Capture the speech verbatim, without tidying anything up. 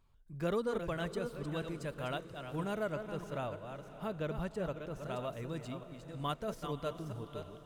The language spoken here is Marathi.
गरोदरपणाच्या सुरुवातीच्या काळात होणारा रक्तस्राव हा गर्भाच्या रक्तस्रावाऐवजी मातास्रोतातून होतो.